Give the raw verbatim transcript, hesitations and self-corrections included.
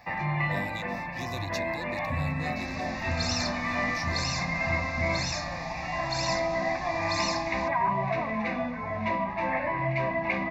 Yani yıllar içinde betonarme yerine okulda